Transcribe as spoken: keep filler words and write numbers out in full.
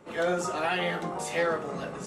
Because I am terrible at this.